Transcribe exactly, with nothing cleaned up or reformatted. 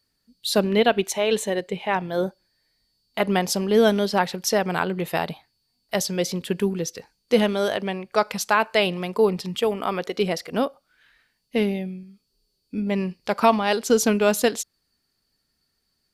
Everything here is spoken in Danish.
som netop i talesætter det her med, at man som leder er nødt til at acceptere, at man aldrig bliver færdig. Altså med sin to-do-liste. Det her med, at man godt kan starte dagen med en god intention om, at det er det her skal nå. Øhm, men der kommer altid, som du også selv siger,